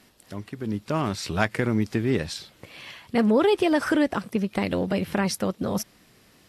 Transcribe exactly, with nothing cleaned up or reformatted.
Dankie Benita, is lekker om hier te wees. Nou môre het julle 'n groot aktiwiteit daar by die Vrystaat Nasie.